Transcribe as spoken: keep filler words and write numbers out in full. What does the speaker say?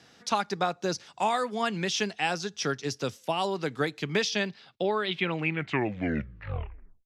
Talked about this. Our one mission as a church is to follow the Great Commission, or if you don't lean into a little